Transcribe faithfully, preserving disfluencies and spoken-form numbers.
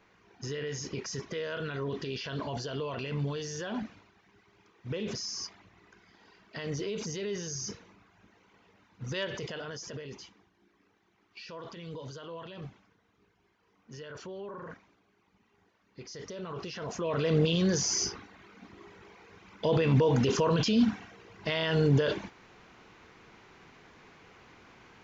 there is external rotation of the lower limb with the pelvis. And if there is vertical instability, shortening of the lower limb, therefore external rotation of lower limb means open book deformity and